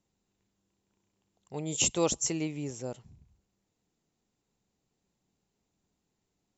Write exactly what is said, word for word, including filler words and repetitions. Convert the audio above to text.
уничтожь телевизор